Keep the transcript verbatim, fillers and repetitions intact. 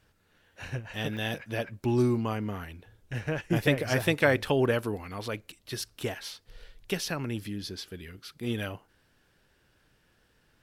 And that, that blew my mind. yeah, I think exactly. I think I told everyone. I was like, just guess. Guess how many views this video, you know.